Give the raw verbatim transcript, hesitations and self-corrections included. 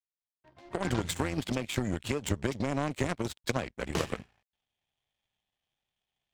Going to extremes to make sure your kids are big men on campus tonight at eleven.